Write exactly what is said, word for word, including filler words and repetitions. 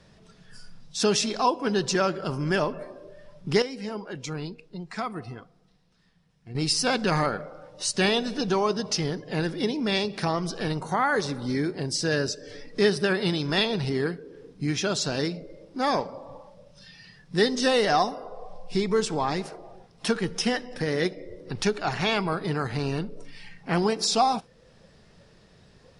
So she opened a jug of milk, gave him a drink, and covered him. And he said to her, stand at the door of the tent, and if any man comes and inquires of you and says, is there any man here? You shall say, no. Then Jael, Heber's wife, took a tent peg and took a hammer in her hand and went soft